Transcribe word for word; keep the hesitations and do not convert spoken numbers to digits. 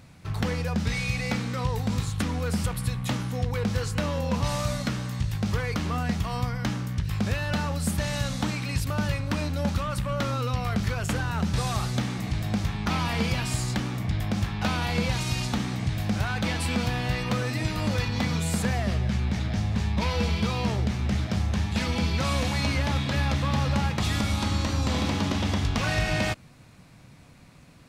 Equate a bleeding nose to a substitute for where there's no harm. Break my arm, and I would stand weakly smiling with no cause for alarm. Cause I thought, ah yes, ah yes, I get to hang with you. And you said, oh no, you know we have never liked you.